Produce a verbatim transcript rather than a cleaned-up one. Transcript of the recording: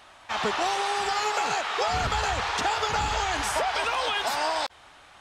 Whoa, whoa, whoa, wait a minute! Wait a minute! Kevin Owens! Kevin Owens! Oh.